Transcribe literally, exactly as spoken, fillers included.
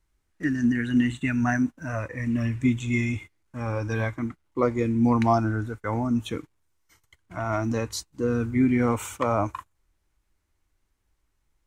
and then there's an H D M I uh, and a V G A uh, that I can plug in more monitors if I want to. Uh, that's the beauty of uh,